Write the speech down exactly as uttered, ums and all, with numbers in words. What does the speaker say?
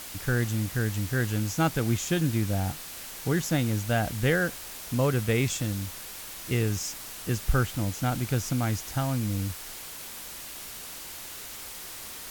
encouraging, encouraging, encouraging. It's not that we shouldn't do that. What you're saying is that their motivation is is personal. It's not because somebody's telling me.